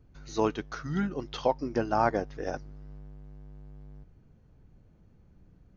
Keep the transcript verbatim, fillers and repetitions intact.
Sollte kühl und trocken gelagert werden.